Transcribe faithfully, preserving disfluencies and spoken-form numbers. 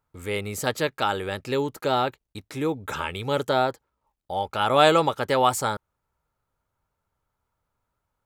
व्हेनिसाच्या कालव्यांतल्या उदकाक इतल्यो घाणी मारतात, ओंकारो आयलो म्हाका त्या वासान.